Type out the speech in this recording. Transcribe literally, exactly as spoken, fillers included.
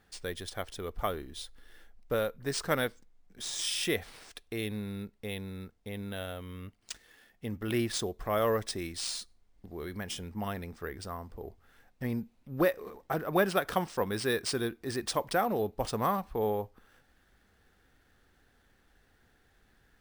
so they just have to oppose. But this kind of shift in in in um, in beliefs or priorities, where we mentioned mining, for example. I mean, where where does that come from? Is it sort of is it top down or bottom up or?